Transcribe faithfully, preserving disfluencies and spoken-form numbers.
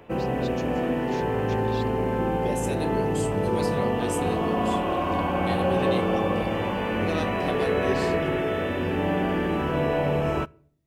Bizim için çok farklı düşünmüşler işte. Beslenemiyoruz. Bunu mesela beslenemiyoruz. Yani medeni hatta. Bu kadar temel bir